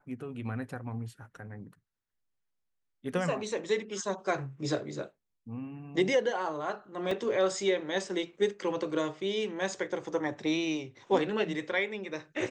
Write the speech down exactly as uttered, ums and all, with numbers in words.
gitu, gimana cara memisahkannya gitu. Itu bisa, memang. bisa, bisa dipisahkan, bisa, bisa. Hmm. Jadi ada alat namanya itu L C M S, Liquid Chromatography Mass Spectrophotometry. Wah, ini mah jadi training kita.